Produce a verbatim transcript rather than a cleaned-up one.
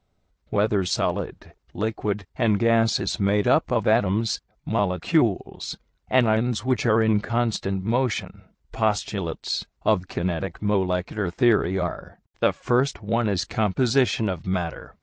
Whether solid, liquid, and gas is made up of atoms, molecules, and ions which are in constant motion. Postulates of kinetic molecular theory are: the first one is composition of matter.